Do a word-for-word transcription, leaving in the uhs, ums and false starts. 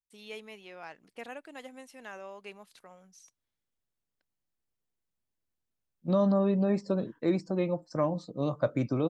Sí, hay medieval. Qué raro que no hayas mencionado Game of Thrones. No, no, vi- no he visto, he visto Game of Thrones, unos capítulos,